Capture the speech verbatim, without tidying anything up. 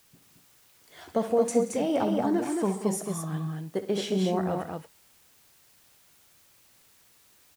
But for today, I want to focus on the issue more of